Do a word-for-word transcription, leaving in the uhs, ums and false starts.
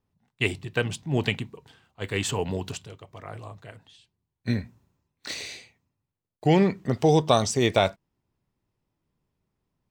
kehitti tämmöistä muutenkin aika isoa muutosta, joka parhaillaan on käynnissä. Mm. Kun me puhutaan siitä, että